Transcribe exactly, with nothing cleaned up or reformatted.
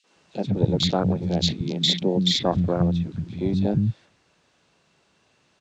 That's what it looks like when you actually install the software onto your computer.